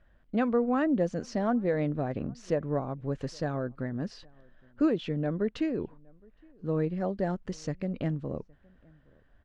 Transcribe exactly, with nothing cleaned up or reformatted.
"Number one doesn't sound very inviting," said Rob with a sour grimace. "Who is your number two?" Lloyd held out the second envelope.